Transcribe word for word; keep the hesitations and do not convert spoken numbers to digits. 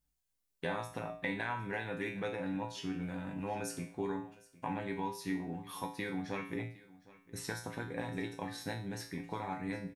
يعني اصلا اي نعم ريال مدريد بدأ الماتش بال- ان هو ماسك الكوره وعمال يباصي وخطير ومش عارف ايه، بس يا اسطى فجأة لقيت ارسنال ماسك الكوره على الريال